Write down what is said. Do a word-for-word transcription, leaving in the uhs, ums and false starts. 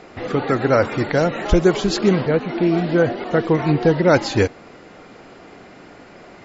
Fotografika przede wszystkim ja tutaj widzę taką integrację.